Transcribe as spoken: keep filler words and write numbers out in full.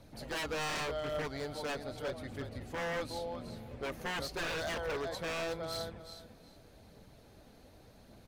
Together before the insert of twenty fifty-fours, the four stair echo returns.